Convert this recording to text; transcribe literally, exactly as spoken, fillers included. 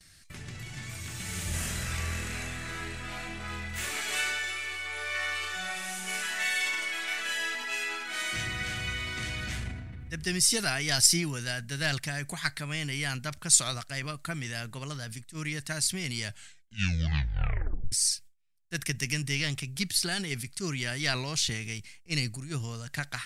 dabdamisyada ayaa sii wada dadaalka ay ku xakameynayaan dab ka socda qaybo kamid ah gobolada Victoria, Tasmania. dadka degan deegaanka Gippsland ee Victoria ayaa loo sheegay inay guryahooda ka